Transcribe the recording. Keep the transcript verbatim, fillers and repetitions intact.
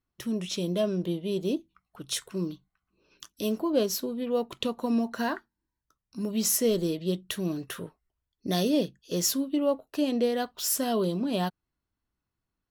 ttundu kyenda mu bibiri ku kikumi. Enkuba esuubirwa okutokomoka mu biseera eby'ettuntu, naye esuubirwa okukendeera ku ssaawa emu eya